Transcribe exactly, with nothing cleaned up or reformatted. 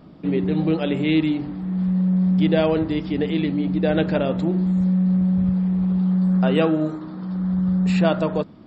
mai dimbin alheri, gida wanda yake na ilimi, gida na karatu. A yau sha takwas